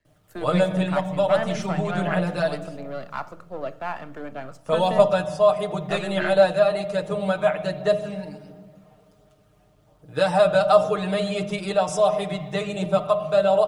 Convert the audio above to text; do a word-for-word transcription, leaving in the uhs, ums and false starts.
ومن في المقبرة شهود على ذلك. فوافقت صاحب الدين على ذلك. ثم بعد الدفن ذهب أخو الميت إلى صاحب الدين فقبل رأسه